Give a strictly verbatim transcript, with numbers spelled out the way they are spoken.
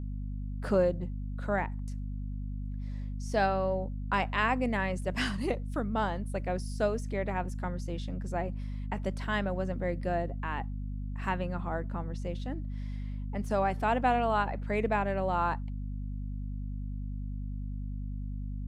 could correct. So I agonized about it for months. Like I was so scared to have this conversation because I, at the time, I wasn't very good at having a hard conversation. And so I thought about it a lot. I prayed about it a lot.